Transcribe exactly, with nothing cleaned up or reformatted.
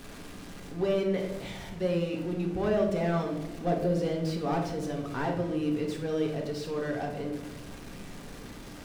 when they, when you boil down what goes into autism, I believe it's really a disorder of in,